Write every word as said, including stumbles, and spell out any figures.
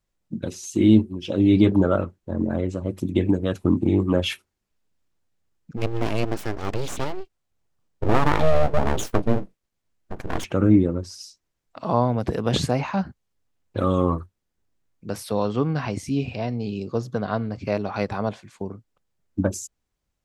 بس ايه، مش اي جبنة بقى يعني، عايزة حتة جبنة كده تكون ايه، ناشفة. جبنة ايه مثلا، قريش يعني؟ ولا ولا أصفر؟ ما تبقاش طرية بس. اه، ما تبقاش سايحة. اه. بس هو اظن هيسيح يعني غصب عنك يعني لو هيتعمل في الفرن. بس